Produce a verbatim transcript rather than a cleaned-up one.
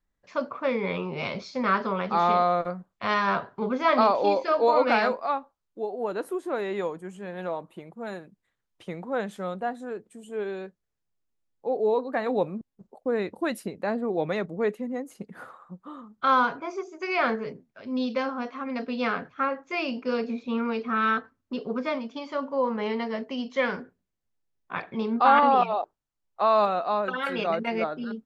特困人员是哪种呢？就是啊呃，我不知道你啊，听说我我我过没有？感觉啊，我我的宿舍也有，就是那种贫困贫困生，但是就是我我我感觉我们会会请，但是我们也不会天天请。啊，但是是这个样子，呃你的和他们的不一样。他这个就是因为他，你我不知道你听说过没有那个地震，二零八年哦哦哦，八知年的那道知道，那个地